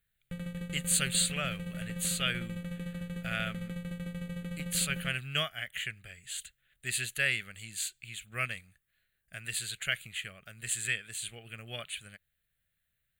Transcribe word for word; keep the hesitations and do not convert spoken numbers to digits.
it's so slow and it's so um, it's so kind of not action based. This is Dave and he's he's running, and this is a tracking shot, and this is it. This is what we're going to watch for the next.